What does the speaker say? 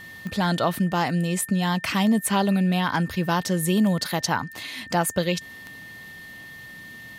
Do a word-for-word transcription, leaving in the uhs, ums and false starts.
plant offenbar im nächsten Jahr keine Zahlungen mehr an private Seenotretter. Das berichtet